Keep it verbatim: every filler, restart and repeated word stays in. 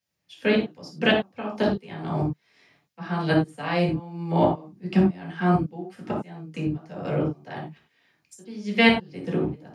För hjälp oss prata lite grann om vad handlar design om och hur kan man göra en handbok för patientinnovatörer och sånt där. Så det är väldigt roligt att